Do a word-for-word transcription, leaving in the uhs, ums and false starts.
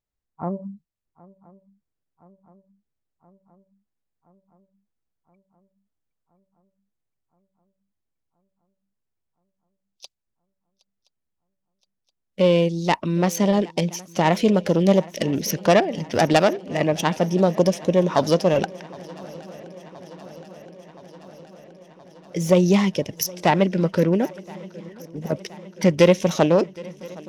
اه. إيه لا، مثلا انت تعرفي المكرونه اللي بت... المسكره اللي بتبقى بلبن، لان انا مش عارفه دي موجوده في كل المحافظات ولا لا. زيها كده بس بتتعمل بمكرونه وبتتضرب في الخلاط